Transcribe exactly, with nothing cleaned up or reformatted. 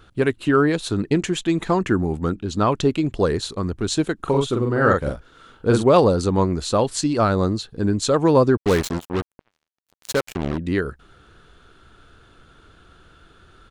Yet a curious and interesting counter-movement is now taking place on the Pacific coast of America, as well as among the South Sea Islands and in several other places where exceptionally dear.